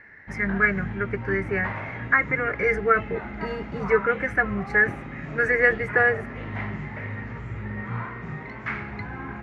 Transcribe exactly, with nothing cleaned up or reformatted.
Bueno, lo que tú decías, ay, pero es guapo. Y, y yo creo que hasta muchas, no sé si has visto a veces